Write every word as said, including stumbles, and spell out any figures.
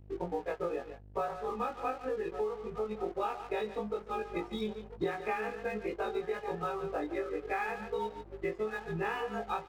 convocatoria para formar parte del Foro Sinfónico U A P, que hay son personas que sí, ya cantan, que tal vez ya tomaron taller de canto, que son afinadas,